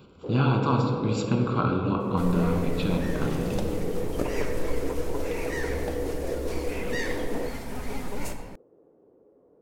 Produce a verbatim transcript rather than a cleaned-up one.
Yeah, I thought we spent quite a lot on the picture and the colour thing.